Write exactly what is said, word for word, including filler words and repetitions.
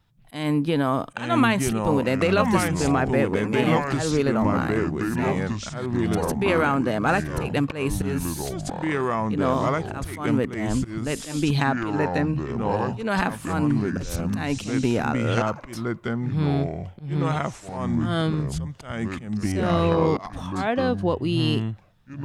And, you know, I don't and, mind sleeping know, with them. They love to sleep in my bed with me. I really don't mind. I really just to be around them. I like to take them places. Just to be around you know, them. I like to have fun with them. Let them be happy. Let them, you know, you know have fun. But sometimes it can be a lot. Let them, know, you know, have fun. Sometimes it can be a lot. So part of what we